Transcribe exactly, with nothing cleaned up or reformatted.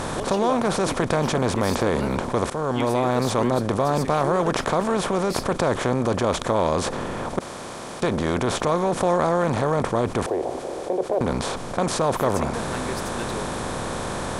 So long as this pretension is maintained, with a firm reliance on that divine power which covers with its protection the just cause, we continue to struggle for our inherent right to freedom, independence, and self-government.